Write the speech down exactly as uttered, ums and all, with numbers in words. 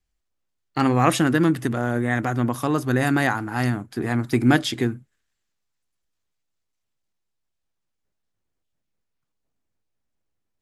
انا ما بعرفش، انا دايما بتبقى يعني بعد ما بخلص بلاقيها مايعه معايا، ما بت... يعني ما بتجمدش كده.